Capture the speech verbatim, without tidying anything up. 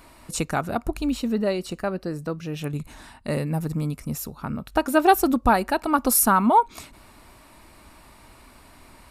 ciekawy. A póki mi się wydaje ciekawy, to jest dobrze, jeżeli y, nawet mnie nikt nie słucha. No to tak zawraca dupajka, to ma to samo.